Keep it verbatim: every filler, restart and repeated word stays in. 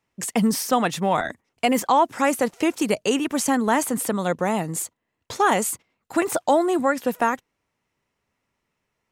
and so much more. And is all priced at fifty to eighty percent less than similar brands. Plus, Quince only works with factories